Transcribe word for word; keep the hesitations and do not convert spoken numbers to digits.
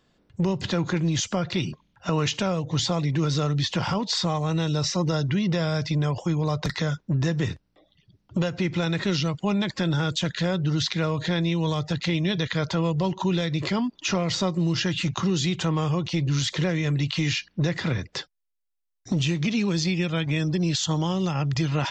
بۆ پتەوکردنی سوپاکەی. ئەوەش تاوەکو ساڵی دوو هەزار و بیست و حەوت ساڵانە لە سەدا دوی داهاتی ناوخۆی وڵاتەکە دەبێت. بە پێیپلانەکە ژاپۆن نەک تەنها چەکە دروستکراوەکانی وڵاتەکەی نوێ دەکاتەوە، بەڵکو لای کەم چوارسەد موشەکی کروزی تۆماهۆکی دروستکراوی ئەمریکیش دەکڕێت. جێگیری وەزیری ڕاگەیاندنی سۆمال عەبدیڕەحمان